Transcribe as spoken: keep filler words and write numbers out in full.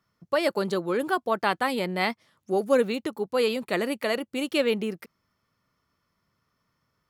குப்பைய கொஞ்சம் ஒழுங்கா போட்டா தான் என்ன, ஒவ்வொரு வீட்டு குப்பையையும் கிளறி கிளறி பிரிக்க வேண்டி இருக்கு.